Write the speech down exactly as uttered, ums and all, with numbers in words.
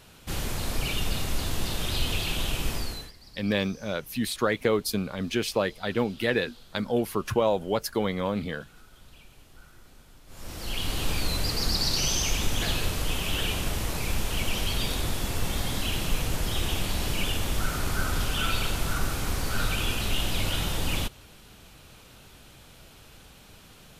And then a few strikeouts, and I'm just like, I don't get it. I'm oh for twelve. What's going on here?